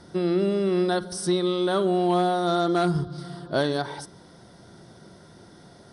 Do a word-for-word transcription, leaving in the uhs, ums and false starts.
النفس اللوامة أيحسب